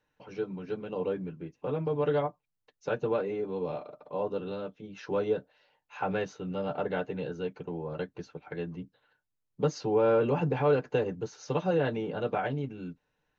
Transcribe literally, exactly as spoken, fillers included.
جيم، وجيم هنا قريب من البيت، فلما برجع ساعتها بقى ايه ببقى اقدر ان انا في شويه حماس ان انا ارجع تاني اذاكر واركز في الحاجات دي. بس والواحد بيحاول يجتهد، بس الصراحه يعني انا بعاني